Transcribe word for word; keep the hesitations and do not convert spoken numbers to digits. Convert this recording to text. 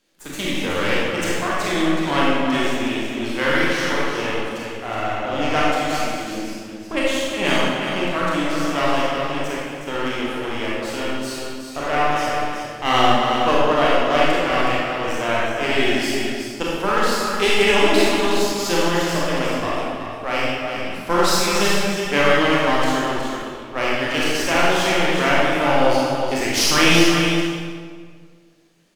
It's a T V show, right? It's a cartoon on Disney. It was very short-lived. Uh, only got two seasons, which, you know, I think cartoons is about like, I think it's like thirty or forty episodes about. Um, but what I liked about it was that it is the first, it, it always feels similar to something like Buffy, right? First season, very much monster, right? You're just establishing that Gravity Falls is a trained